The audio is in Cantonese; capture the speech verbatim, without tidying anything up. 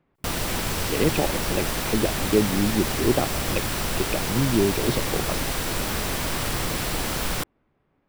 寫作能力係人嘅語言表達能力嘅緊要組成部分。